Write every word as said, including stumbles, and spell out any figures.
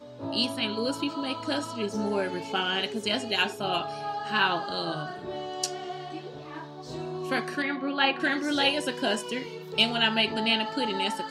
East Saint Louis people make custard is more refined. Because yesterday I saw how uh, for creme brulee, creme brulee is a custard. And when I make banana pudding, that's a